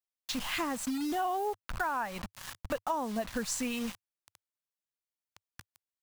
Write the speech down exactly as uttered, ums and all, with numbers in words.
She has no pride, but I'll let her see.